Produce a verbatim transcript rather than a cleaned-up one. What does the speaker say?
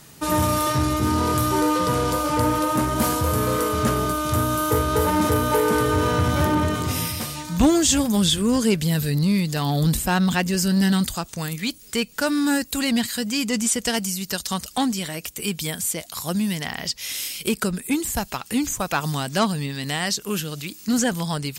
Bonjour, bonjour et bienvenue dans Onde Femme, Radio Zone quatre-vingt-treize point huit. Et comme tous les mercredis de dix-sept heures à dix-huit heures trente en direct, eh bien c'est Remue Ménage. Et comme une fois par, une fois par mois dans Remue Ménage, aujourd'hui nous avons rendez-vous